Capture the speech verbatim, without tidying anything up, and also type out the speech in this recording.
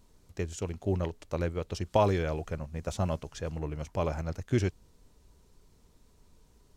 Tietysti olin kuunnellut tätä levyä tosi paljon ja lukenut niitä sanotuksia. Mulla oli myös paljon häneltä kysytty.